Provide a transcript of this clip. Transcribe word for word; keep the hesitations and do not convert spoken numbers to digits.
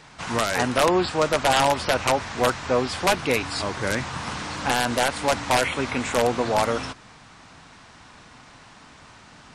Right. And those were the valves that helped work those floodgates. Okay. And that's what partially controlled the water